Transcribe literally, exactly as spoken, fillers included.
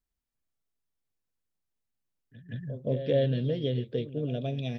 Ok này, nếu vậy thì tiệc của mình là ban ngày.